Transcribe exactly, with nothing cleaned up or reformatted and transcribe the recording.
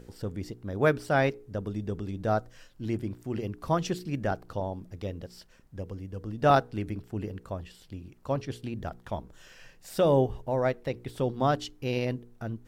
Also visit my website, w w w dot living fully and consciously dot com. Again, that's w w w dot living fully and consciously dot com. So, all right, thank you so much. And, and